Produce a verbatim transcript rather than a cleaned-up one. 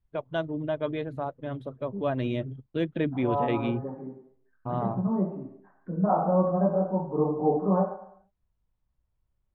अपना घूमना कभी ऐसे साथ में हम सबका हुआ नहीं है, तो एक ट्रिप भी हो जाएगी। हाँ एग्जैक्टली। अच्छा हाँ। सुनो एक चीज, तुम ना अपना वो तुम्हारे पास वो गोप्रो है?